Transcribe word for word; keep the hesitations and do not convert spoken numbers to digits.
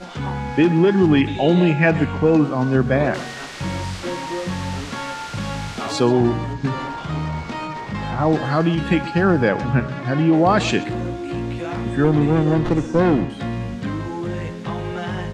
They literally only had the clothes on their back. So how how do you take care of that? How do you wash it if you're only wearing one coat of clothes?